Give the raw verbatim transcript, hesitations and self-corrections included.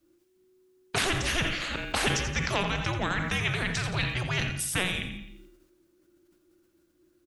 They called it the word thing and I just went, it went insane.